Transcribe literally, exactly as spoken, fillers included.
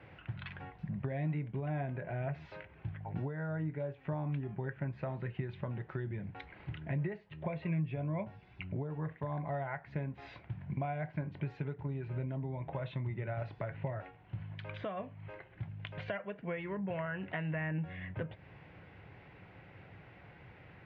Brandy Bland asks, where are you guys from? Your boyfriend sounds like he is from the Caribbean. And this question in general, where we're from, our accents, my accent specifically, is the number one question we get asked by far. So, start with where you were born, and then the